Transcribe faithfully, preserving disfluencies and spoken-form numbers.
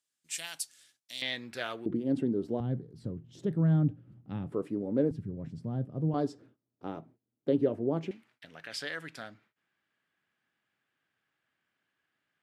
chat, and uh, we'll be answering those live. So stick around uh, for a few more minutes if you're watching this live. Otherwise, uh, thank you all for watching. And like I say every time,